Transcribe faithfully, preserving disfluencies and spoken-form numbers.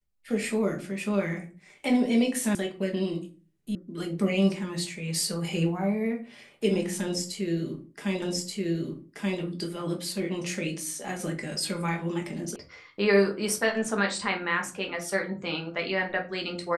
For sure, for sure. And it, it makes sense like when you, like brain chemistry is so haywire, it makes sense to kind of to kind of develop certain traits as like a survival mechanism. You you spend so much time masking a certain thing that you end up leading towards